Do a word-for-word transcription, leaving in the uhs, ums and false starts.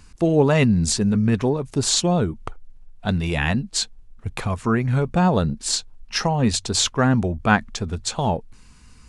fall ends in the middle of the slope, and the ant, recovering her balance, tries to scramble back to the top.